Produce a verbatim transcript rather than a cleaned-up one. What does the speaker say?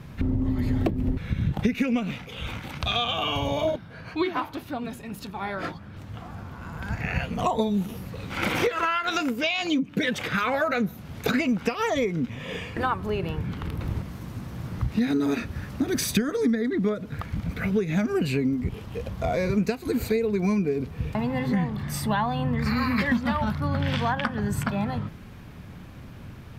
Oh my God. He killed my leg. Oh. We have to film this Insta viral. No. Get out of the van, you bitch coward. I'm fucking dying. You're not bleeding. Yeah, not, not externally maybe, but I'm probably hemorrhaging. I'm definitely fatally wounded. I mean, there's no swelling. There's, there's no pooling of blood under the skin. I